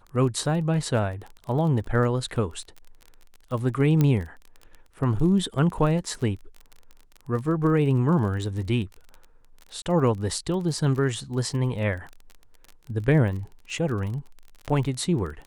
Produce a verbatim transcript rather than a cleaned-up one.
rode side by side along the perilous coast of the grey mere, from whose unquiet sleep reverberating murmurs of the deep startled the still December's listening air. The Baron, shuddering, pointed seaward.